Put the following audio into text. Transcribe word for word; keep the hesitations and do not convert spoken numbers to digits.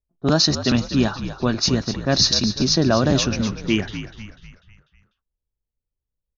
Toda se estremecía, cual si acercarse sintiese la hora de sus nupcias.